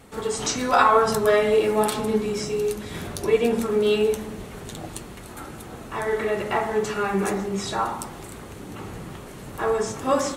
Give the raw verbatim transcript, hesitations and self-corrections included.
We're just two hours away in Washington, D C, waiting for me. I regretted every time I didn't stop. I was supposed to